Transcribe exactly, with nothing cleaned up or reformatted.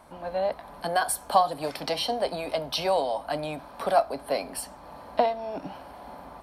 with it. And that's part of your tradition, that you endure and you put up with things? Um,